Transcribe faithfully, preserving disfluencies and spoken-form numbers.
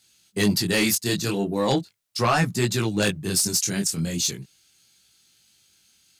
In today's digital world, drive digital-led business transformation.